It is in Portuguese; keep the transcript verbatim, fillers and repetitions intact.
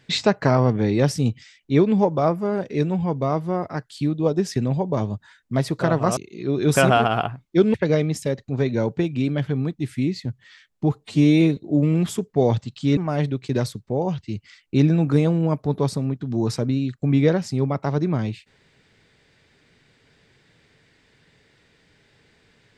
Destacava, velho. E assim, eu não roubava, eu não roubava a kill do A D C, não roubava. Mas se o cara Aham. vacilar, eu, eu sempre, eu não pegar M sete com Veigar, eu peguei, mas foi muito difícil, porque um suporte que ele mais do que dá suporte, ele não ganha uma pontuação muito boa, sabe? E comigo era assim, eu matava demais.